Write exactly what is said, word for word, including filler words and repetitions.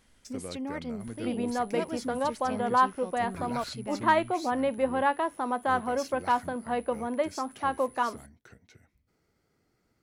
mister Norton विभिन्न व्यक्तिसँग पन्ध्र लाख रुपैयाँसम्म उठाएको भन्ने बेहोराका समाचारहरू प्रकाशन भएको भन्दै संस्थाको काम